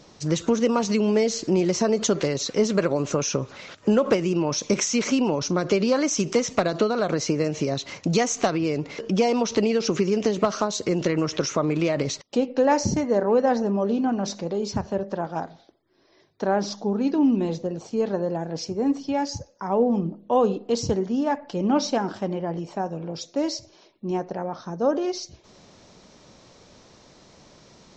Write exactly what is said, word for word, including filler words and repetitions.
Después de más de un mes ni les han hecho test. Es vergonzoso. No pedimos, exigimos materiales y test para todas las residencias. Ya está bien. Ya hemos tenido suficientes bajas entre nuestros familiares. ¿Qué clase de ruedas de molino nos queréis hacer tragar? Transcurrido un mes del cierre de las residencias, aún hoy es el día que no se han generalizado los test ni a trabajadores